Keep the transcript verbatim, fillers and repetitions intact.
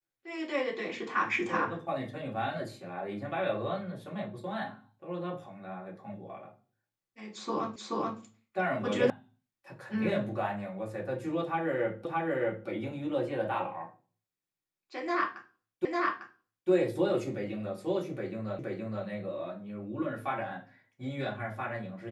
对对对对，是他是他。都都靠那陈羽凡的起来了。以前白表哥那什么也不算呀，都是他捧的，给捧火了。没错错。但是我觉得他肯定也不嗯，干净。哇塞，他据说他是他是北京娱乐界的大佬。真的啊真的啊。对，所有去北京的，所有去北京的，北京的那个，你无论是发展音乐还是发展影视。